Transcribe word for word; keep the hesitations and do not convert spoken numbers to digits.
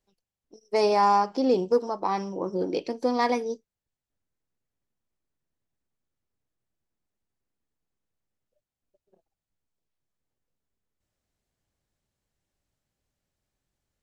Về à, cái lĩnh vực mà bạn muốn hướng đến trong tương lai là gì?